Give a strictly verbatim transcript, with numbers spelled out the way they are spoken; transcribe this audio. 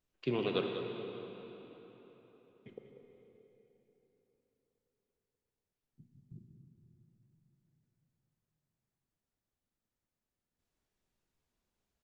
কি মনে করেন?